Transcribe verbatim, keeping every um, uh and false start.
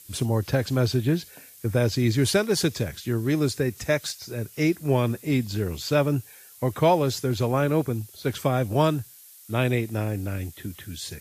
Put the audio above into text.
some more text messages, if that's easier. Send us a text, your real estate texts at eight one eight zero seven, or call us. There's a line open, six five one, nine eight nine, nine two two six.